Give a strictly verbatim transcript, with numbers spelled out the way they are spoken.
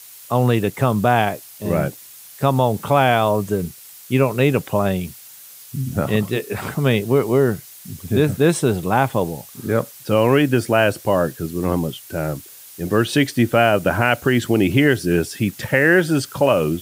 only to come back and right. come on clouds, and you don't need a plane. No. And it, I mean, we're we're this this is laughable. Yep. So I'll read this last part because we don't have much time. In verse sixty-five, the high priest, when he hears this, he tears his clothes